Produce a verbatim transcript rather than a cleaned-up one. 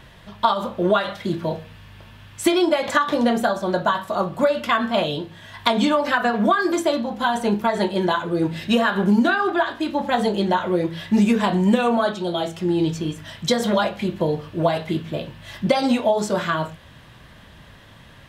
of white people sitting there tapping themselves on the back for a great campaign, and you don't have a one disabled person present in that room, you have no black people present in that room, you have no marginalized communities, just white people, white peopling. Then you also have